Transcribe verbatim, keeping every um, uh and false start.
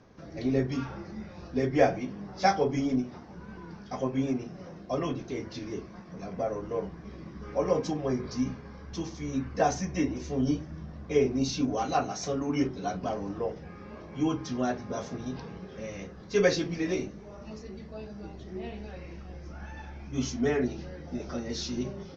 ẹ̀yin lẹ́bí lẹ́bí àbí ṣàkọ́bí yín ni àkọ́bí yín ni ọlọ́run jẹ́ kẹ́ ẹ jèrè ẹ̀ lágbára ọlọ́run ọlọ́run tó mọ ìdí tó fi dá sí dèní fún yín ẹ ní ṣe wàhálà lásán lórí ètò lágbára ọlọ́run yóò dìrún àdìgbà fún yín ẹ ṣé bẹ́ẹ̀ ṣe bí lélẹ̀ bí oṣù mẹ́rin nìkan yẹn ṣe